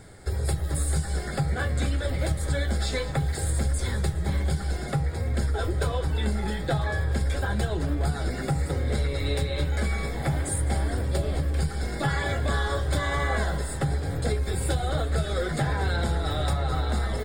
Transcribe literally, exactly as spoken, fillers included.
My demon hipster chicks. Tell me that. I'm talking in the dark, cause I know I'm slick. Slick. Fireball girls, take the sucker down.